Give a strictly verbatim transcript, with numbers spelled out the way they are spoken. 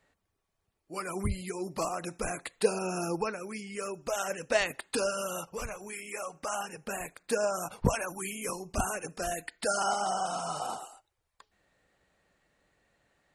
What are we about to back the? What are we about to back the? What are we about to back the? What are we about to back the?